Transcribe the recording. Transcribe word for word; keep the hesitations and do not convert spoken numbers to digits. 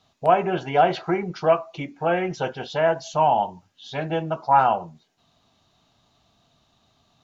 Why does the ice cream truck keep playing such a sad song? Send in the clowns.